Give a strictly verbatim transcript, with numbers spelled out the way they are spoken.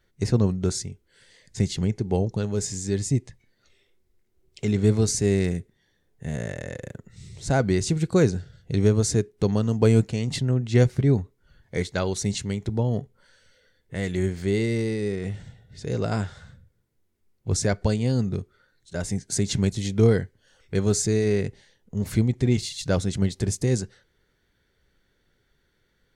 Esse é o nome do docinho. Sentimento bom quando você se exercita. Ele vê você... É, sabe, esse tipo de coisa. Ele vê você tomando um banho quente no dia frio. Aí te dá o sentimento bom. É, ele vê... Sei lá... Você apanhando, te dá o sentimento de dor. Vê você... Um filme triste, te dá o sentimento de tristeza.